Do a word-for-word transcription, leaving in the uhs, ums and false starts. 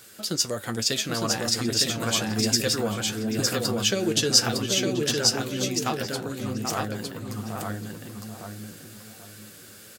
Since of our conversation, I want to ask you the same question we ask everyone. We ask everyone on the show, which is how the show, which is how do these topics working on these topics working on the environment.